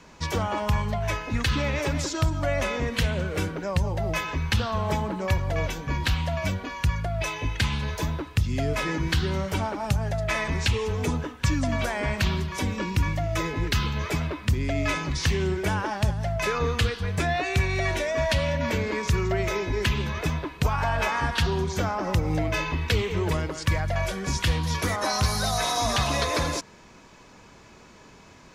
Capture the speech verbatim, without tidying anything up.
Strong, you can't surrender. No, no, no. Giving your heart and soul to vanity makes your life filled with pain and misery. While life goes on, everyone's got to stand strong.